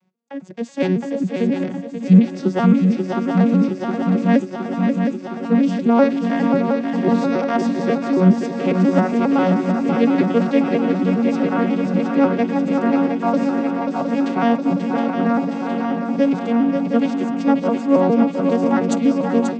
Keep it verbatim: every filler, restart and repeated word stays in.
Als Essenz zieh mich zusammen, zusammen, zusammen. Das heißt, für mich läuft eine große Assoziationskette vorbei. Den Begriff, den Begriff, den Begriff, ich glaube, der kann sich dann auf jeden Fall. Wenn ich den Bericht des Club of Rome und des Anschließenden